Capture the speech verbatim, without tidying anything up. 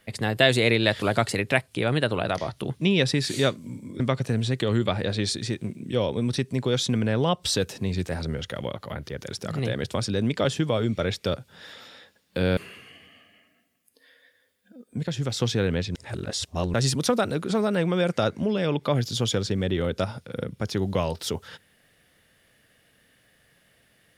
Eikö nämä täysin erille, että tulee kaksi eri trackia vai mitä tulee tapahtuu? Niin ja siis, ja vaikka sekin on hyvä ja siis, si, joo, mutta sitten niin jos sinne menee lapset, niin sittenhän se myöskään voi olla kauhean tieteellistä ja akateemista, niin. Vaan silleen, että mikä olisi hyvä ympäristö, öö, mikä olisi hyvä sosiaalinen media? Tai siis, mutta sanotaan, sanotaan näin, kun mä vertaan, että mulla ei ollut kauheasti sosiaalisia medioita, paitsi joku Galtsu.